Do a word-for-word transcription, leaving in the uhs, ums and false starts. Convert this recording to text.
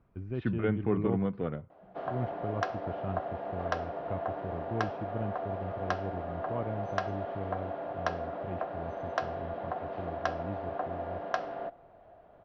zece și Brentford următoarea. unsprezece la sută șanse să scape fără gol și Brentford într-adevăr următoarea în tabelul celălalt, treisprezece la sută în fața celor de la Liverpool.